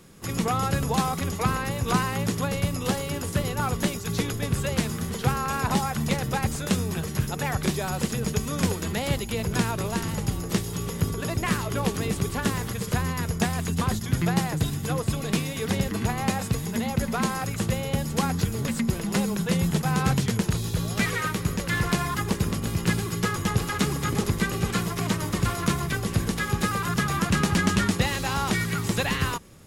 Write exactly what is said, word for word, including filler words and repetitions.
Running, walking, flying, lying, playing, laying, saying all the things that you've been saying. Try hard and get back soon. America just is the moon. Man, you're getting out of line. Live it now, don't waste with time, cause time passes much too fast. No sooner here, you're in the past, and everybody stands watching, whispering little things about you. Stand up, sit down.